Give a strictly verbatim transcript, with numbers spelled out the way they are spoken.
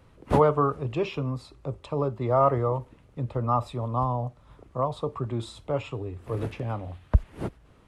However, editions of Telediario Internacional are also produced specially for the channel.